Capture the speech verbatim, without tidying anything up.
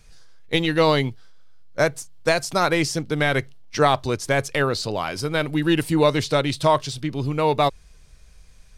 And you're going, that's that's not asymptomatic droplets, that's aerosolized. And then we read a few other studies, talk to some people who know about